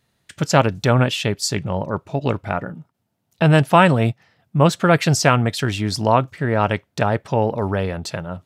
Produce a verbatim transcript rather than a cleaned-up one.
which puts out a donut-shaped signal or polar pattern. And then finally, most production sound mixers use log periodic dipole array antenna,